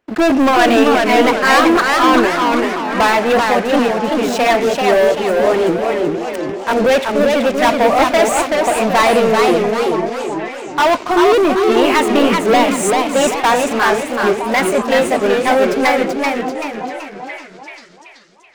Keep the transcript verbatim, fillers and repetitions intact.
Good morning, Good morning. and I'm honored by the opportunity to share with you this morning. I'm grateful to the Chapel Office for inviting me. Our community has been blessed this past month with messages of encouragement